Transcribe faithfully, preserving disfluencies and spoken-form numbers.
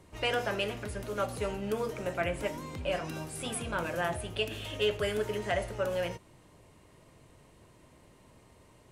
pero también les presento una opción nude que me parece hermosísima, ¿verdad? Así que eh, pueden utilizar esto para un evento